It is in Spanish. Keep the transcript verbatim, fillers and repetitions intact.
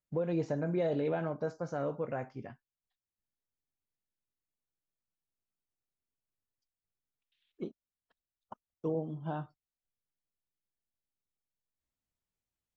Bueno, y estando en Vía de Leyva, ¿no te has pasado por Ráquira? Y Tunja.